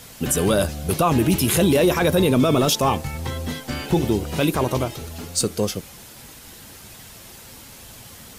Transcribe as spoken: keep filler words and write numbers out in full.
متزوقه بطعم بيتي يخلي اي حاجه تانية جنبها ملهاش طعم. كوك دور خليك على طبيعتك. ستاشر